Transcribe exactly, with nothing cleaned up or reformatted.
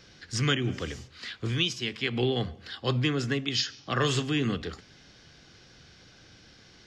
з Маріуполем. В місті, яке було одним із найбільш розвинутих